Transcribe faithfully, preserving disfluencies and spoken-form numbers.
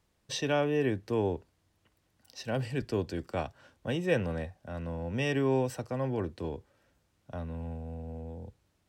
調べると調べるとというか、まあ、以前のねあのメールを遡るとあの